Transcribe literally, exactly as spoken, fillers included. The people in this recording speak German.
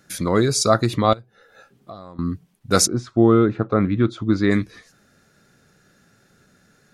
Neues, sag ich mal. Ähm, das ist wohl, ich habe da ein Video zugesehen,